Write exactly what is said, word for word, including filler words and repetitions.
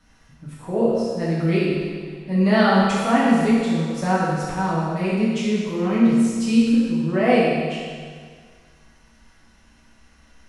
Of course, Ned agreed, and now, to find his victim was out of his power, made the Jew grind his teeth with rage.